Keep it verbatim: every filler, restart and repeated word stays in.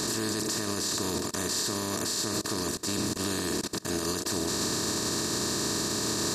Through the telescope I saw a circle of deep blue in the little